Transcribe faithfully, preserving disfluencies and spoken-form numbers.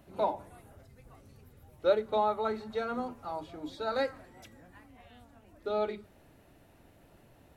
thirty-five. thirty-five, ladies and gentlemen. I shall sell it. thirty.